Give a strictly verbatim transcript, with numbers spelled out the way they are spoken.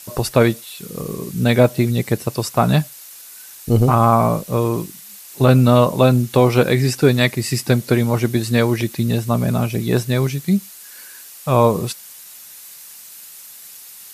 postaviť negatívne, keď sa to stane. Uh-huh. A len, len to, že existuje nejaký systém, ktorý môže byť zneužitý, neznamená, že je zneužitý.